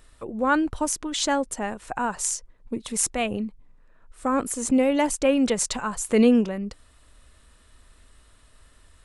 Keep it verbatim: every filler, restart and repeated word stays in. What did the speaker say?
But one possible shelter for us, which was Spain. France is no less dangerous to us than England.